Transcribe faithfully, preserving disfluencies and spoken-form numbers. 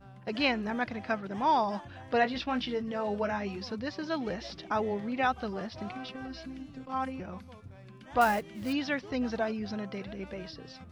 Again, I'm not going to cover them all, but I just want you to know what I use. So this is a list. I will read out the list in case you're listening through audio. But these are things that I use on a day-to-day basis.